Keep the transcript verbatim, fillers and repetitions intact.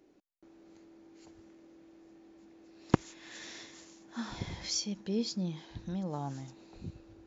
все песни миланы